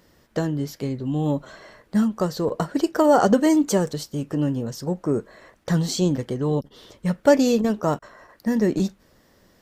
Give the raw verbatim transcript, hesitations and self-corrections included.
たんですけれども、なんかそう、アフリカはアドベンチャーとして行くのにはすごく楽しいんだけど、やっぱりなんか、なんだろう、